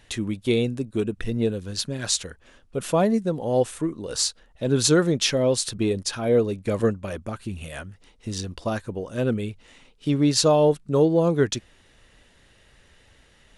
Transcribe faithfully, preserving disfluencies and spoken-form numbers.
to regain the good opinion of his master, but finding them all fruitless, and observing Charles to be entirely governed by Buckingham, his implacable enemy, he resolved no longer to